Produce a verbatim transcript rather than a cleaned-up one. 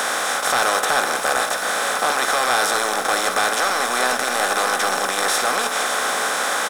فراتر میبرد. آمریکا و اعضای اروپایی برجام میگویند این اقدام جمهوری اسلامی